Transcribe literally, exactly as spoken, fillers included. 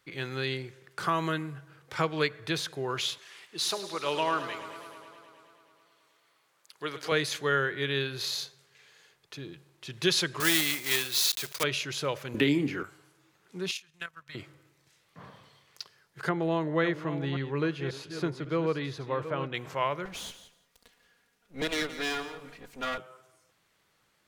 in the common public discourse is somewhat alarming. We're the place where it is to, to disagree is to place yourself in danger. This should never be. We've come a long way from the religious sensibilities of our founding fathers. Many of them, if not